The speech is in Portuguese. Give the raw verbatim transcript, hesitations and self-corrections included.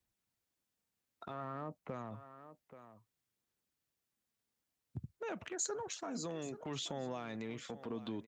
Ah, tá. É, por que você não faz um curso online, um infoproduto?